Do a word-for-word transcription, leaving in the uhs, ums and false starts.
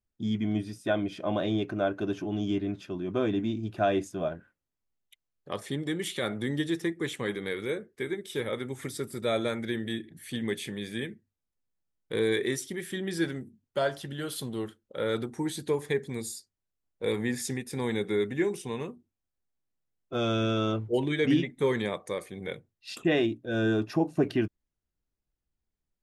iyi bir müzisyenmiş ama en yakın arkadaşı onun yerini çalıyor. Böyle bir hikayesi var. Ya film demişken dün gece tek başımaydım evde. Dedim ki hadi bu fırsatı değerlendireyim, bir film açayım izleyeyim. Ee, eski bir film izledim. Belki biliyorsundur. Ee, The Pursuit of Happiness. Ee, Will Smith'in oynadığı. Biliyor musun onu? Ee, Oğluyla bir birlikte oynuyor hatta filmde. şey e, çok fakir